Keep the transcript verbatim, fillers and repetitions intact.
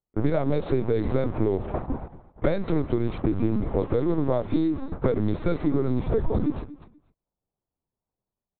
Virame-se de exemplu, pentru turiștii din hoteluri va fi permisă sigur în niște condiții.